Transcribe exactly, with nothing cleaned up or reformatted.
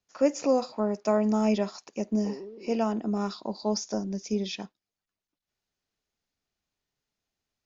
Cuid luachmhar dornaireacht iad na hoileáin amach ó chósta na tíre seo.